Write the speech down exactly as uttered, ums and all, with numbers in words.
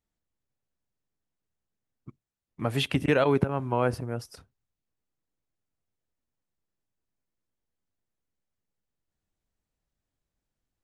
مفيش كتير قوي تمن مواسم يا اسطى.